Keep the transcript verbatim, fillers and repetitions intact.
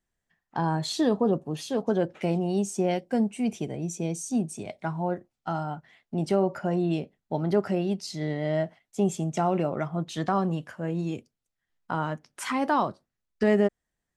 呃，是或者不是，或者给你一些更具体的一些细节，然后呃，你就可以，我们就可以一直进行交流，然后直到你可以呃猜到。